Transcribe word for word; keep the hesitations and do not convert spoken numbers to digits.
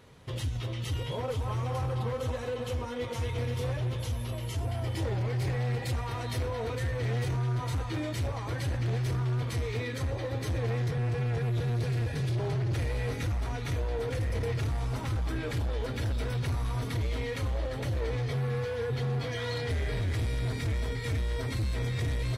और बालवान छोड़ जा रहे थे मामी गाड़ी करेंगे